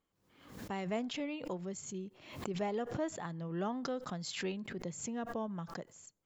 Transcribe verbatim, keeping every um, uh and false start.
By venturing overseas, developers are no longer constrained to the Singapore markets.